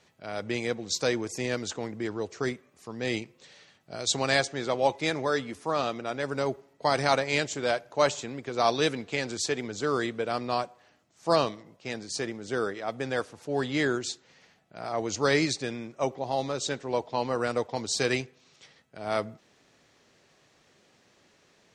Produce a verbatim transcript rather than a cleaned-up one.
Uh, being able to stay with them is going to be a real treat for me. Uh, someone asked me as I walked in, where are you from? And I never know quite how to answer that question because I live in Kansas City, Missouri, but I'm not from Kansas City, Missouri. I've been there for four years. Uh, I was raised in Oklahoma, central Oklahoma, around Oklahoma City. Uh,